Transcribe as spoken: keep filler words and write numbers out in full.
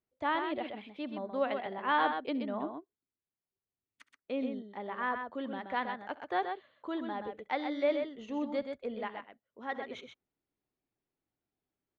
تاني رح نحكي بموضوع الألعاب، إنه الألعاب كل ما كانت أكتر كل ما بتقلل جودة اللعب، وهذا الإشي